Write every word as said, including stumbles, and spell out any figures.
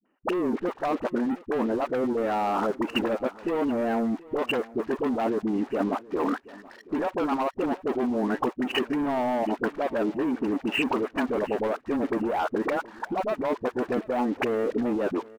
e questa predispone la pelle a disidratazione e a un processo secondario di infiammazione. Si tratta di una malattia molto comune, colpisce fino al venti venticinque per cento della popolazione pediatrica, ma talvolta è presente anche negli adulti.